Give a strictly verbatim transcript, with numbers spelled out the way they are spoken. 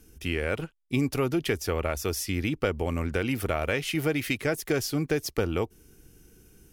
Pierre, introduceți Oraso Siri pe bonul de livrare și verificați că sunteți pe loc